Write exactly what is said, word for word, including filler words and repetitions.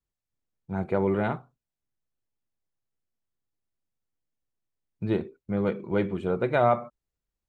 हाँ, क्या बोल रहे हैं आप? जी। मैं वही वही पूछ रहा था कि आप